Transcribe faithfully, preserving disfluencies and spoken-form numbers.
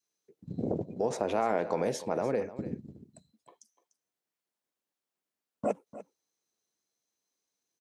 ¿Vos allá comés matambre?